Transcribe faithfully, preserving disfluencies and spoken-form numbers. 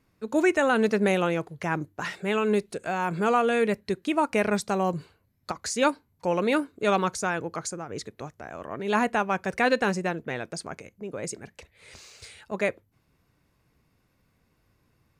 kuvitellaan nyt, että meillä on joku kämppä. Meillä on nyt, äh, me ollaan löydetty kiva kerrostalo, kaksio, kolmio, joka maksaa joku kaksisataaviisikymmentätuhatta euroa. Niin lähdetään vaikka, että käytetään sitä nyt meillä tässä vaikka niin kuin esimerkkinä. Okei.